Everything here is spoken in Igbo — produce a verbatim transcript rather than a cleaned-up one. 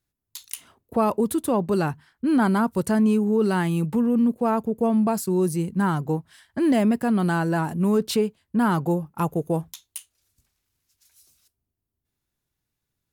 Kwa ụtụtụ ọbụla, nna na-apụta n'ihu ụlọ anyị buru nnukwu akwụkwọ mgbasa ozi na-agụ. Nnaemeka nọ n'ala n'oche na-agụ akwụkwọ.